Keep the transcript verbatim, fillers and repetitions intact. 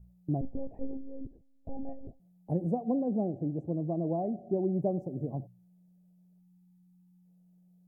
May God heal you. Amen. And it was like one of those moments where you just want to run away. You know, when you've done something, you think,